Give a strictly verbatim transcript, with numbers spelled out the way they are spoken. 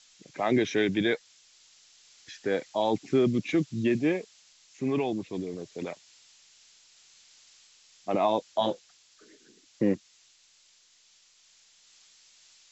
Kanka şöyle biri işte altı buçuk yedi sınır olmuş oluyor mesela. Hani al, al. Hı.